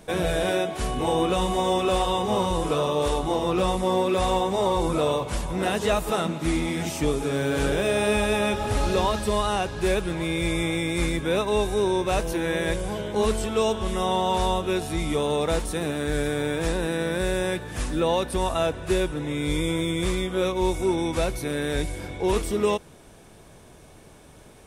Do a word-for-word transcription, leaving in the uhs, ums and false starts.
مولا مولا مولا مولا مولا مولا نجفم دیر شده لا تعذبنی به عقوبتک اطلبنا به زیارتک لا تعذبنی به عقوبتک اطلب